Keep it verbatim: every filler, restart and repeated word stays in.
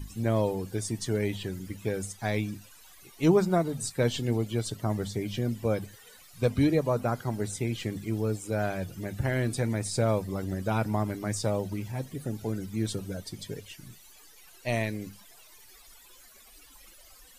know the situation, because I, it was not a discussion, it was just a conversation, but the beauty about that conversation, it was that my parents and myself, like my dad, mom, and myself, we had different point of views of that situation. And